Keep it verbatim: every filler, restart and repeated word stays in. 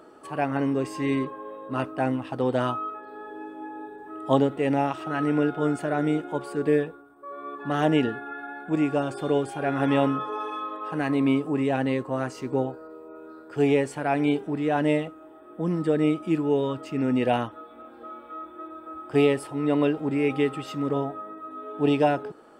사랑하는 것이 마땅하도다. 어느 때나 하나님을 본 사람이 없으되 만일 우리가 서로 사랑하면 하나님이 우리 안에 거하시고 그의 사랑이 우리 안에 온전히 이루어지느니라. 그의 성령을 우리에게 주심으로 우리가